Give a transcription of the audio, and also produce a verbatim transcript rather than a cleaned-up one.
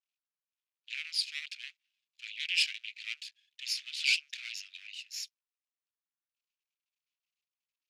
Janas Vater war jüdischer Immigrant des Russischen Kaiserreiches.